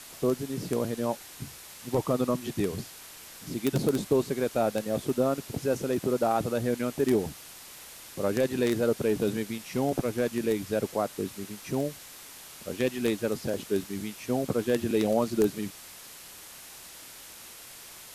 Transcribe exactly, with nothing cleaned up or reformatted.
Todos iniciou a reunião invocando o nome de Deus. Em seguida, solicitou o secretário Daniel Sudano que fizesse a leitura da ata da reunião anterior. Projeto de Lei zero três barra dois mil e vinte e um, Projeto de Lei zero quatro barra dois mil e vinte e um, Projeto de Lei zero sete barra dois mil e vinte e um, Projeto de Lei onze barra dois mil e vinte e um.